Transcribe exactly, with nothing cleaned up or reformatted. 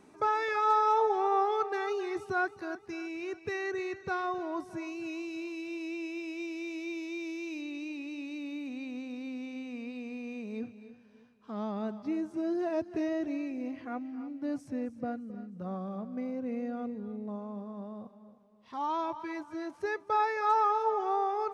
बयां हो नहीं सकती तेरी तौसीफ, आजिज़ है तेरी हम्द से बंदा मेरे अल्लाह। हाफिज से बयां